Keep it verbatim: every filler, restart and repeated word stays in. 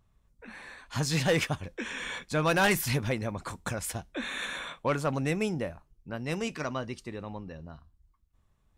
恥じらいがある。じゃあお前何すればいいんだよ、お前こっからさ。俺さ、もう眠いんだよ。な、眠いからまだできてるようなもんだよな。